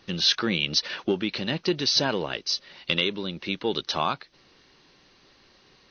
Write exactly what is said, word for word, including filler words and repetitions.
screens will be connected to satellites, enabling people to talk,